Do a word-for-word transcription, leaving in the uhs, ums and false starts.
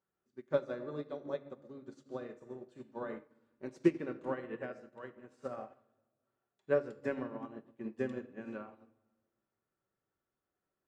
is because I really don't like the blue display. It's a little too bright. And speaking of bright, it has the brightness, uh, it has a dimmer on it. You can dim it and uh,